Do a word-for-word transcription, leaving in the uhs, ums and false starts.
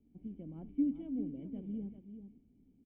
जमात future movement अगली